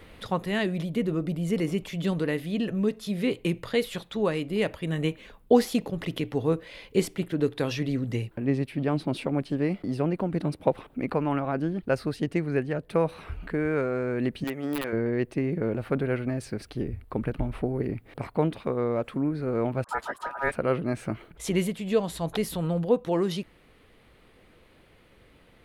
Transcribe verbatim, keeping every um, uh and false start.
trente et un a eu l'idée de mobiliser les étudiants de la ville, motivés et prêts surtout à aider après une année aussi compliquée pour eux, explique le docteur Julie Houdet. Les étudiants sont surmotivés, ils ont des compétences propres, mais comme on leur a dit, la société vous a dit à tort que euh, l'épidémie euh, était euh, la faute de la jeunesse, ce qui est complètement faux. Et par contre, euh, à Toulouse, euh, on va s'intéresser à la jeunesse. Si les étudiants en santé sont nombreux, pour logique